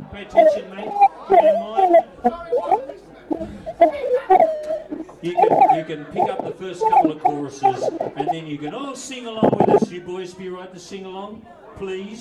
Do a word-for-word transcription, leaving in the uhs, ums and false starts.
Pay attention, mate. You can, you can pick up the first couple of choruses and then you can all sing along with us. You boys be right to sing along, please.